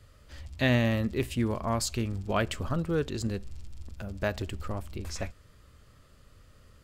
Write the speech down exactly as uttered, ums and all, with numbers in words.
And if you are asking why two hundred, isn't it uh, better to craft the exact